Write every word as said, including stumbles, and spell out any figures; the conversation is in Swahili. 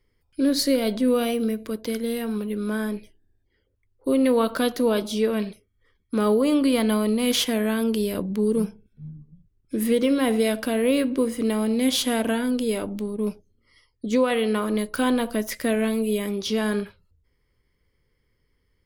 Nusu ya jua imepotelea mlimani. Huu ni wakati wa jioni. Mawingu yanaonesha rangi ya buluu. Vilima vya karibu vinaonesha rangi ya buluu. Jua linaonekana katika rangi ya njano.